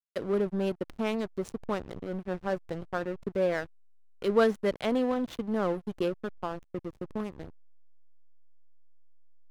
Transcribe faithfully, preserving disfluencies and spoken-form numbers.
that would have made the pang of disappointment in her husband harder to bear. It was that any one should know he gave her cause for disappointment.